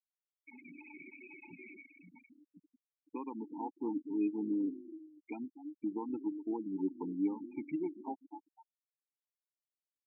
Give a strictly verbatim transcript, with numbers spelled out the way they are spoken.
So, da muss auch so, so eine ganz, ganz besondere Vorliebe von mir. Für viele ist auch